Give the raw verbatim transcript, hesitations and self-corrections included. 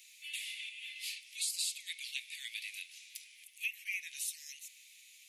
What's the story behind Pyramiddy then? We created a song